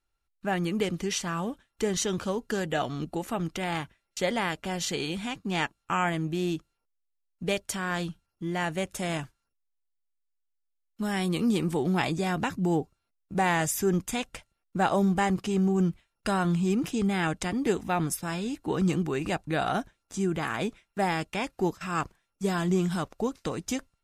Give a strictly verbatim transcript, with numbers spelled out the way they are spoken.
Vào những đêm thứ sáu, trên sân khấu cơ động của phòng trà sẽ là ca sĩ hát nhạc R and B, Betty Lavette. Ngoài những nhiệm vụ ngoại giao bắt buộc, bà Sun Taek và ông Ban Ki-moon còn hiếm khi nào tránh được vòng xoáy của những buổi gặp gỡ, chiêu đãi và các cuộc họp do Liên Hợp Quốc tổ chức.